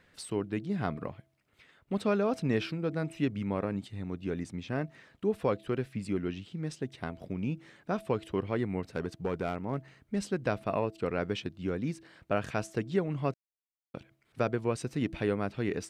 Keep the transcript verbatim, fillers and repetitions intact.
افسردگی همراهه. مطالعات نشون دادن توی بیمارانی که همودیالیز میشن دو فاکتور فیزیولوژیکی مثل کمخونی و فاکتورهای مرتبط با درمان مثل دفعات یا روش دیالیز بر خستگی اونها داره و به واسطه پیامدهای